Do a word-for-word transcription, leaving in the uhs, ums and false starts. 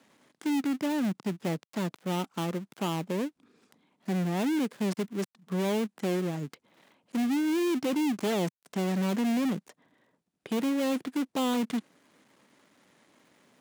can be done to get Sattva out of trouble. And then, because it was broad daylight, and he really didn't dare stay another minute, Peter waved goodbye to